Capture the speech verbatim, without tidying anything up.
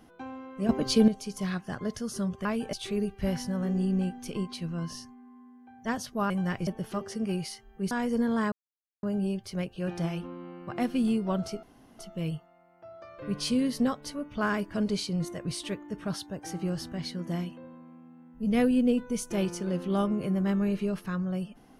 The opportunity to have that little something is truly personal and unique to each of us. That's why that is at the Fox and Goose, we size and allowing you to make your day whatever you want it to be. We choose not to apply conditions that restrict the prospects of your special day. We know you need this day to live long in the memory of your family